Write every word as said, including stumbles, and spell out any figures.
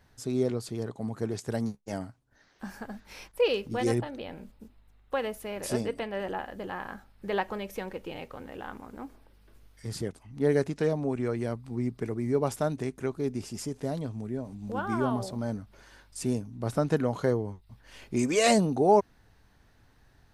seguía, lo seguía, como que lo extrañaba. Sí, Y bueno, él, también puede ser, eh, sí, depende de la, de la, de la conexión que tiene con el amo, ¿no? es cierto. Y el gatito ya murió, ya vi- pero vivió bastante, creo que diecisiete años murió, mu- vivió más o Wow. menos. Sí, bastante longevo. Y bien gordo.